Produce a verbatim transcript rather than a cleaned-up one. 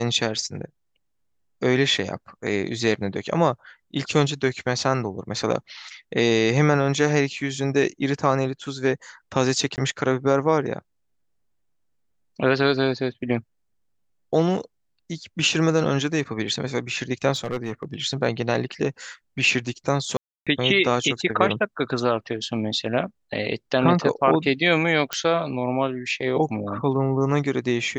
içerisinde. Öyle şey yap. E, üzerine dök. Ama ilk önce dökmesen de olur. Mesela e, hemen önce her iki yüzünde iri taneli tuz ve taze çekilmiş karabiber var ya. Evet evet evet evet biliyorum. Onu ilk pişirmeden önce de yapabilirsin. Mesela pişirdikten sonra da yapabilirsin. Ben genellikle pişirdikten sonra yapmayı Peki daha çok eti kaç seviyorum. dakika kızartıyorsun mesela? E, etten ete Kanka o fark ediyor mu yoksa normal bir şey yok o mu yani? kalınlığına göre değişiyor.